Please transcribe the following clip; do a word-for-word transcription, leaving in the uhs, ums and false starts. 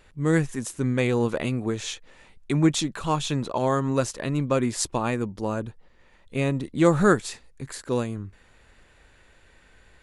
Mirth is the mail of anguish, in which it cautions arm lest anybody spy the blood, and "You're hurt!" exclaim.